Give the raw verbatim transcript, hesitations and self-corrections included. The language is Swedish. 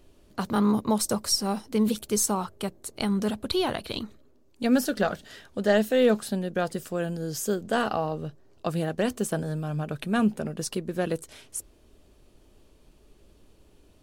att man måste också, det är en viktig sak att ändå rapportera kring. Ja, men såklart. Och därför är det också nu bra att vi får en ny sida av, av hela berättelsen i med de här dokumenten. Och det ska ju bli väldigt